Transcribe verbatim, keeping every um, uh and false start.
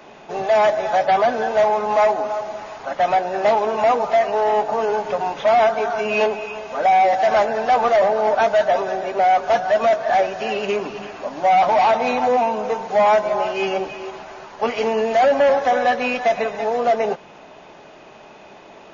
الناس فتمنوا الموت فتمنوا الموت إن كنتم صادقين ولا يتمنونه أبدا بما قدمت أيديهم والله عليم بالظالمين. قل إن الموت الذي تفرون منه